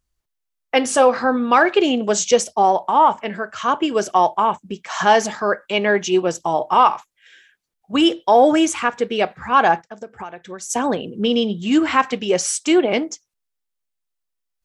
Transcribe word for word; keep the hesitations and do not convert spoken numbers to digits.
And so her marketing was just all off and her copy was all off because her energy was all off. We always have to be a product of the product we're selling, meaning you have to be a student